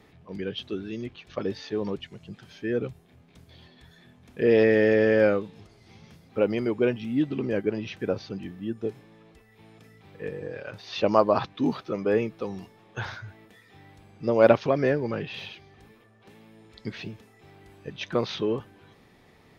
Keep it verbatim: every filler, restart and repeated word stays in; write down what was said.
Almirante Tozini, que faleceu na última quinta-feira. É... Para mim, meu grande ídolo, minha grande inspiração de vida. É... Se chamava Arthur também, então não era Flamengo, mas enfim, é, descansou.